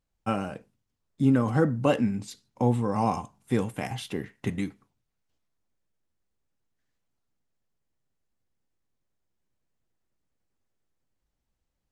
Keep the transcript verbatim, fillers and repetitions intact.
Uh, you know, her buttons overall feel faster to do.